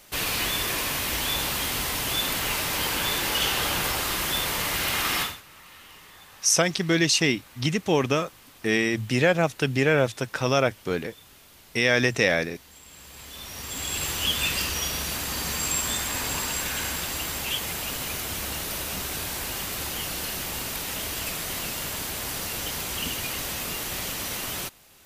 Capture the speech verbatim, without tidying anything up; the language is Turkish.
Sanki böyle şey gidip orada e, birer hafta birer hafta kalarak böyle eyalet eyalet.